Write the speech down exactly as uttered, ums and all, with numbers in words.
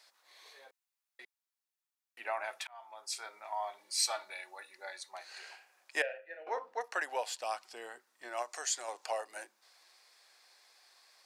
you don't have Tomlinson on Sunday, what you guys might do. Yeah, you know, we're we're pretty well stocked there. You know, our personnel department,